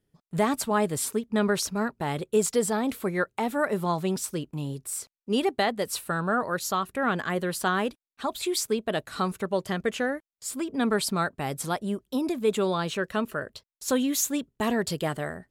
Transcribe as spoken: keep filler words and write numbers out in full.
That's why the Sleep Number Smart Bed is designed for your ever-evolving sleep needs. Need a bed that's firmer or softer on either side? Helps you sleep at a comfortable temperature? Sleep Number Smart Beds let you individualize your comfort, so you sleep better together.